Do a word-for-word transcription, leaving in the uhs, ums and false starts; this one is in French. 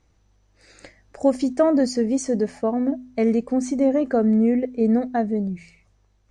Profitant de ce vice de forme, elle les considérait comme nuls et non avenus.